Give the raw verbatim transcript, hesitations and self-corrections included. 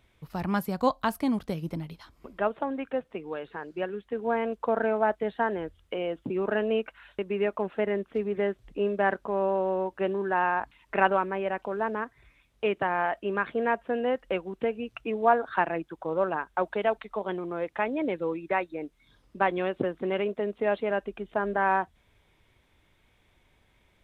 Farmaziako azken urte egiten ari da. Gauza hondik ez digu esan. Bialuztiguen korreo bat esanez, e, ziurrenik bideokonferentzi bidez inbeharko genula grado amaierako lana, eta imaginatzen dut egutegik igual jarraituko dola. Aukera aukiko genuno ekainen edo iraien. Baina ez ez, nire intentzio hasieratik izan da